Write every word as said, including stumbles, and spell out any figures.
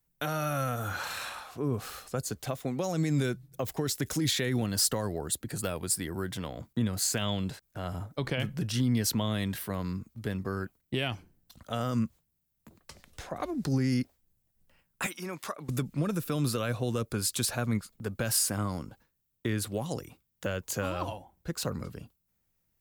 Uh, oof, that's a tough one. Well, I mean, the of course the cliche one is Star Wars because that was the original, you know, sound. Uh, okay. The, the genius mind from Ben Burtt. Yeah. Um, probably, I you know, pro- the, one of the films that I hold up as just having the best sound is WALL-E, that uh, oh. Pixar movie.